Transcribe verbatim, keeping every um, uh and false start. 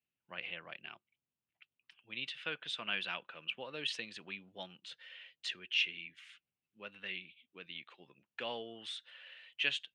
right here, right now. We need to focus on those outcomes. What are those things that we want to achieve? Whether they, whether you call them goals, just